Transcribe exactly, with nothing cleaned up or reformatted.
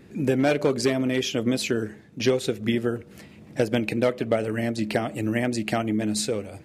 The medical examination of Mister Joseph Beaver has been conducted by the Ramsey County in Ramsey County, Minnesota.